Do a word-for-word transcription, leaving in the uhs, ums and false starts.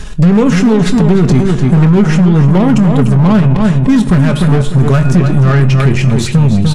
The emotional stability and emotional enlargement of the mind is perhaps most neglected in our educational schemes.